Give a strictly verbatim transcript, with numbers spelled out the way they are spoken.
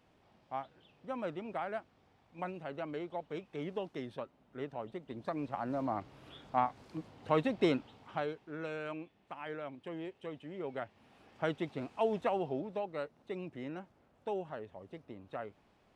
啊，因為點解咧？問題就係美國俾幾多技術你台積電生產啊嘛。啊，台積電係量大量最最主要嘅，係直情歐洲好多嘅晶片咧都係台積電製。